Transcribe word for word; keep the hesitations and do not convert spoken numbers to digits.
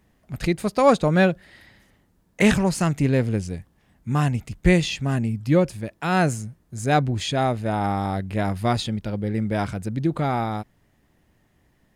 מתחיל לתפוס את הראש, אתה אומר, איך לא שמתי לב לזה? מה, אני טיפש? מה, אני אידיוט? ואז זה הבושה והגאווה שמתרבלים ביחד. זה בדיוק ה...